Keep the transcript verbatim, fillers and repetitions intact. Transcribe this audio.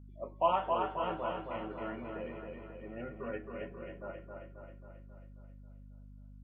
A pot or a sunlight camera during the day, and infrared camera at night.